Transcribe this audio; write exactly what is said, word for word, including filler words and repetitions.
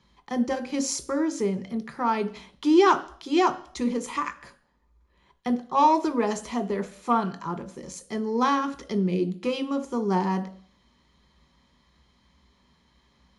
and dug his spurs in and cried "Gee up, gee up" to his hack. And all the rest had their fun out of this, and laughed and made game of the lad